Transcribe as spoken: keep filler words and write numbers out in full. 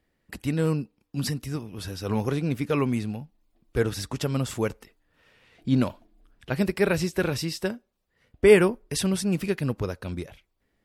que tiene un, un sentido, o sea, a lo mejor significa lo mismo, pero se escucha menos fuerte. Y no, la gente que es racista es racista, pero eso no significa que no pueda cambiar.